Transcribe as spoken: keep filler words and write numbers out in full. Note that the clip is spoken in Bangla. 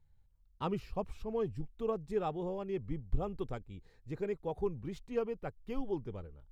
আমি সবসময় যুক্তরাজ্যের আবহাওয়া নিয়ে বিভ্রান্ত থাকি, যেখানে কখন বৃষ্টি হবে তা কেউ বলতে পারে না।